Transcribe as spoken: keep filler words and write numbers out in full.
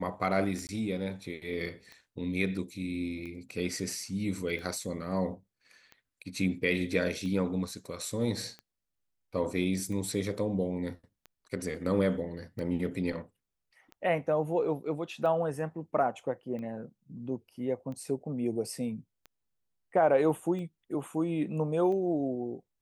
uma paralisia, né? Que é um medo que, que é excessivo, é irracional, que te impede de agir em algumas situações, talvez não seja tão bom, né? Quer dizer, não é bom, né? Na minha opinião. É, então eu vou, eu, eu vou te dar um exemplo prático aqui, né? Do que aconteceu comigo, assim. Cara, eu fui, eu fui no meu,